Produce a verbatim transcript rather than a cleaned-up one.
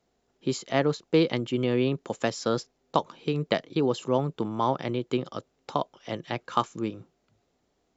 his aerospace engineering professors taught him that it was wrong to mount anything atop an aircraft wing